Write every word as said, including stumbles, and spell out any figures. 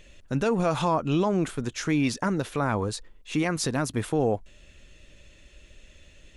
and though her heart longed for the trees and the flowers, she answered as before.